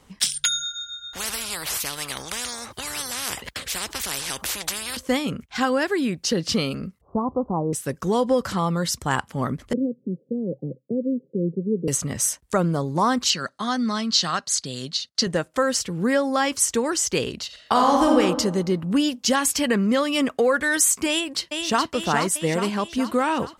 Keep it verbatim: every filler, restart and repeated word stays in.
Whether you're selling a little or a lot, Shopify helps you do your thing, however you cha-ching. Shopify is the global commerce platform that helps you sell at every stage of your business. From the launch your online shop stage to the first real-life store stage, all the way to the did we just hit a million orders stage. Shopify's there to help you grow.